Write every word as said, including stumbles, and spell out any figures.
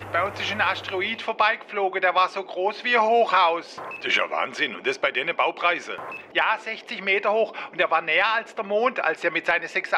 Bei uns ist ein Asteroid vorbeigeflogen, der war so groß wie ein Hochhaus. Das ist ja Wahnsinn. Und das bei den Baupreisen? Ja, sechzig Meter hoch. Und er war näher als der Mond, als er mit seinen sechs